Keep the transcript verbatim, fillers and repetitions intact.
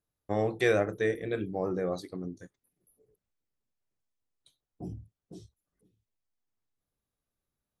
No quedarte en el molde, básicamente.